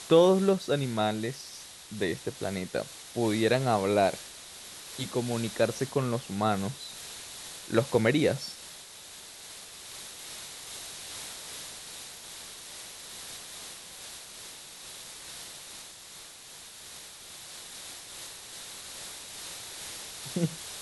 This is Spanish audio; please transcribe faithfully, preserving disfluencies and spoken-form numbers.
todos los animales de este planeta pudieran hablar y comunicarse con los humanos, ¿los comerías?